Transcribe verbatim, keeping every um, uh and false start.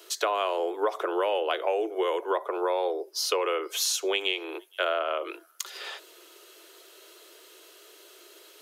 style rock and roll, like old world rock and roll sort of swinging um